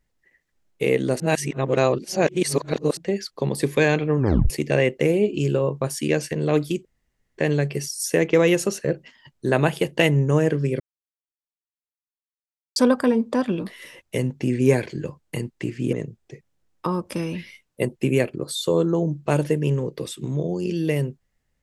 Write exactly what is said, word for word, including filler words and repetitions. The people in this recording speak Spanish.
Eh, las nazis enamorados, o sea, hizo dos tés como si fueran una bolsita de té y lo vacías en la ollita en la que sea que vayas a hacer. La magia está en no hervir, Solo calentarlo. entibiarlo, entibiamente, Ok. entibiarlo solo un par de minutos, muy lento.